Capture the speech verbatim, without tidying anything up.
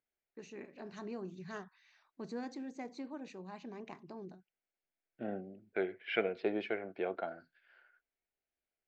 就是让他没有遗憾。我觉得就是在最后的时候还是蛮感动的。嗯，对，是的，结局确实比较感人。